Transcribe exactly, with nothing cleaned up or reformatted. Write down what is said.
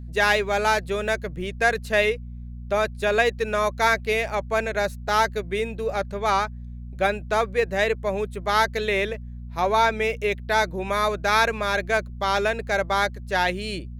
जाइवला जोनक भीतर छै तँ चलैत नौकाकेँ अपन रस्ताक बिन्दु अथवा गन्तव्य धरि पहुँचबाक लेल हवामे एकटा घुमावदार मार्गक पालन करबाक चाही।